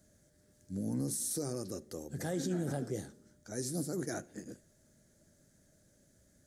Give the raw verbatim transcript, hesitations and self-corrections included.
ものすごい腹立ったわ。会心の策や。会心の策や。